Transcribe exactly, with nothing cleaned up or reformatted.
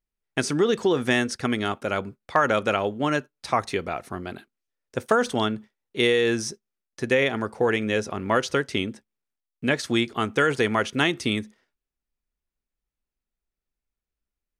and some really cool events coming up that I'm part of that I'll want to talk to you about for a minute. The first one is today I'm recording this on March thirteenth. Next week on Thursday, March nineteenth,